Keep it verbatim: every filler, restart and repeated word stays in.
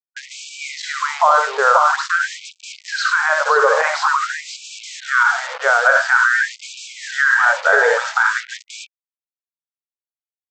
on their everybody yeah, yeah, that's